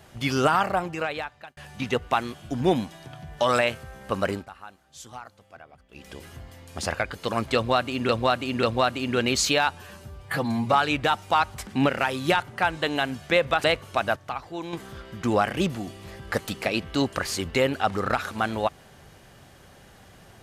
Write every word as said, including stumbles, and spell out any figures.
dilarang dirayakan di depan umum oleh pemerintahan Soeharto pada waktu itu. Masyarakat keturunan Tionghoa di Indonesia, di Indonesia, di Indonesia kembali dapat merayakan dengan bebas pada tahun dua ribu. Ketika itu Presiden Abdurrahman